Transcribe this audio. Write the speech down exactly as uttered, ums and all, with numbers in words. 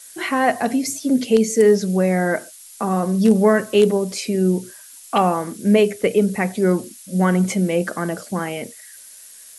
Ha- have you seen cases where um, you weren't able to um, make the impact you're wanting to make on a client